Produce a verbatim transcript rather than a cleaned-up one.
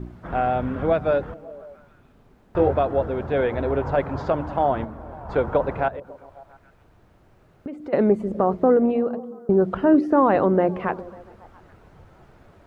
Um, whoever thought about what they were doing, and it would have taken some time to have got the cat in. Mister and Missus Bartholomew are keeping a close eye on their cat.